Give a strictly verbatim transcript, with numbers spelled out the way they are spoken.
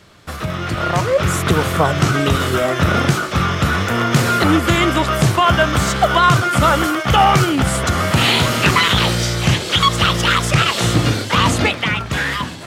Träumst du von mir? In sehnsuchtsvollem schwarzen Dunst.